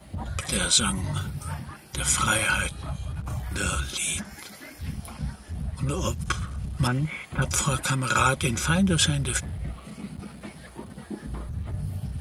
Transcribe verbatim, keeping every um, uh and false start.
Der Sang der Freiheit, der Lied. Und ob manch tapferer Kamerad in Feindeshände